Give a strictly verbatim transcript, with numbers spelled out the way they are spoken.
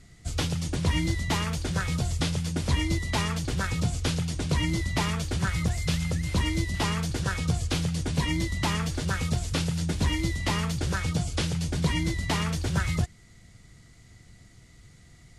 Three bad mice. Three bad mice. Three bad mice. Three bad mice. Three bad mice. Three bad mice. Three bad mice.